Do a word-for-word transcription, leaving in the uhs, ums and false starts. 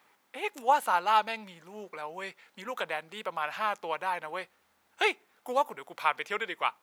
เอ๊ะกูว่าซาร่าแม่งมีลูกแล้วเว้ยมีลูกกับแดนดี้ประมาณห้าตัวได้นะเว้ยเฮ้ยกูว่ากูเดี๋ยวกูพาไปเที่ยวด้วยดีกว่า